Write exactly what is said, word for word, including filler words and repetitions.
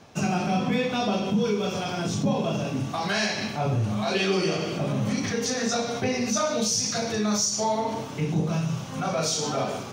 Amen. Amen. Alléluia. Vie chrétienne, ils appellent ça mon sport. Et coca. N'a pas soda.